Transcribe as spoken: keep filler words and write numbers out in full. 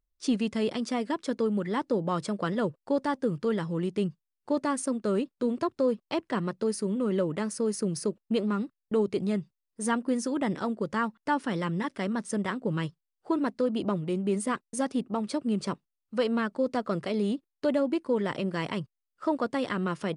Chỉ vì thấy anh trai gắp cho tôi một lát tổ bò trong quán lẩu, cô ta tưởng tôi là hồ ly tinh. Cô ta xông tới, túm tóc tôi, ép cả mặt tôi xuống nồi lẩu đang sôi sùng sục, miệng mắng, đồ tiện nhân, dám quyến rũ đàn ông của tao, tao phải làm nát cái mặt dâm đãng của mày. Khuôn mặt tôi bị bỏng đến biến dạng, da thịt bong chóc nghiêm trọng. Vậy mà cô ta còn cãi lý, tôi đâu biết cô là em gái ảnh. Không có tay à mà phải